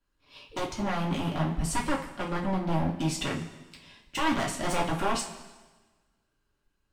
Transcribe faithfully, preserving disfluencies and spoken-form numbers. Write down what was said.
eight to nine a.m. Pacific, eleven to noon Eastern. Join us as our diverse